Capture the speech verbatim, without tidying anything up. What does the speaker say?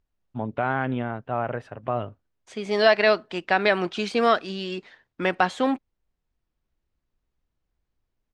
montaña, estaba resarpado. Sí, sin duda creo que cambia muchísimo y me pasó un